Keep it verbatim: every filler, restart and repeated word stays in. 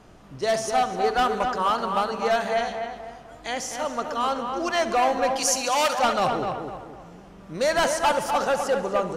जैसा मेरा मकान बन गया है ऐसा मकान पूरे गांव में किसी और का ना हो। मेरा सर फख्र से बुलंद